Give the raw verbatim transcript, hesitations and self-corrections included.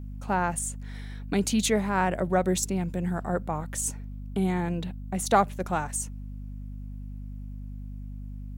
class, my teacher had a rubber stamp in her art box, and I stopped the class.